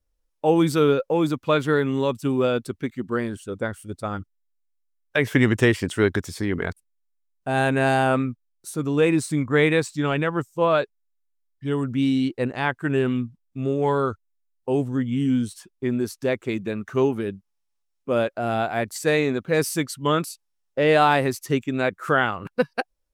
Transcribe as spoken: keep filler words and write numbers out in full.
Always a always a pleasure, and love to uh, to pick your brains. So thanks for the time. Thanks for the invitation. It's really good to see you, man. And um, so the latest and greatest. You know, I never thought there would be an acronym more overused in this decade than COVID, but uh, I'd say in the past six months, A I has taken that crown.